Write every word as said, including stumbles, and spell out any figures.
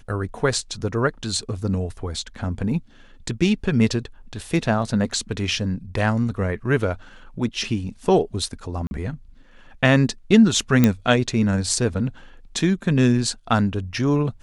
a request to the directors of the North West Company to be permitted to fit out an expedition down the Great River, which he thought was the Columbia, and in the spring of eighteen oh seven, two canoes under Jules